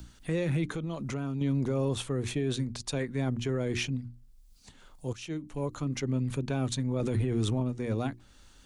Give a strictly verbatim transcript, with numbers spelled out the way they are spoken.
Here he could not drown young girls for refusing to take the abjuration, or shoot poor countrymen for doubting whether he was one of the elect.